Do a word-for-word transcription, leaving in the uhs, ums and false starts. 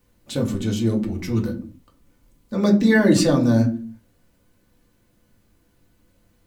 政府就是有补助的。那么第二项呢，